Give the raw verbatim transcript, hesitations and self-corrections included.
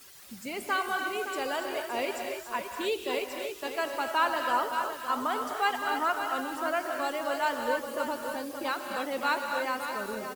जे सामग्री चलन में अछि आ ठीक अछि तकर पता लगाउ आ मंच पर अहाँक अनुसरण करय वला लोक सभक संख्या बढ़ेबाक प्रयास करू।